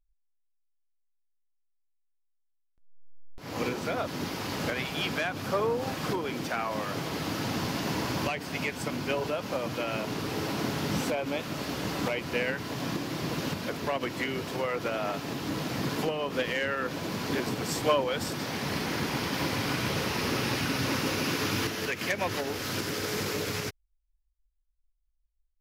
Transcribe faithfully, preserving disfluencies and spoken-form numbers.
What is up? Got an Evapco cooling tower. Likes to get some buildup of the sediment right there. That's probably due to where the flow of the air is the slowest. The chemical